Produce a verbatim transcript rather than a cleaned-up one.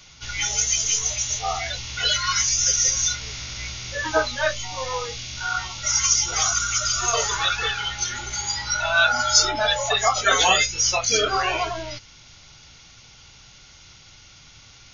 Wants to suck it around.